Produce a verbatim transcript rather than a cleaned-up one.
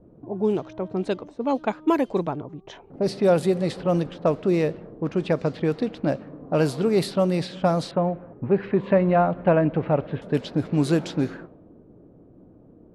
ogólnokształcącego w Suwałkach Marek Urbanowicz. Festiwal z jednej strony kształtuje uczucia patriotyczne, ale z drugiej strony jest szansą wychwycenia talentów artystycznych, muzycznych,